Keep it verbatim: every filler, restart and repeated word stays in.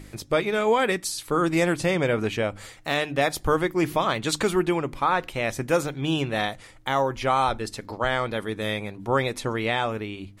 But you know what? It's for the entertainment of the show, and that's perfectly fine. Just because we're doing a podcast, it doesn't mean that our job is to ground everything and bring it to reality